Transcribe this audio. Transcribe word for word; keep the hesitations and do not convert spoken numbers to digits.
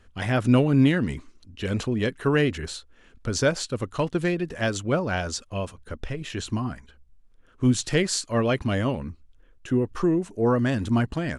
I have no one near me, gentle yet courageous, possessed of a cultivated as well as of a capacious mind, whose tastes are like my own, to approve or amend my plan.